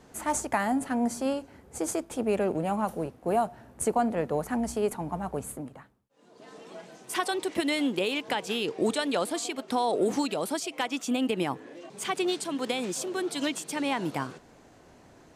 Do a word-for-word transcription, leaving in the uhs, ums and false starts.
사 시간 상시 씨씨티비를 운영하고 있고요. 직원들도 상시 점검하고 있습니다. 사전투표는 내일까지 오전 여섯 시부터 오후 여섯 시까지 진행되며 사진이 첨부된 신분증을 지참해야 합니다.